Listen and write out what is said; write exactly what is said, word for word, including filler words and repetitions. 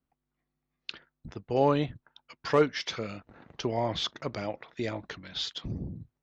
The boy approached her to ask about the alchemist.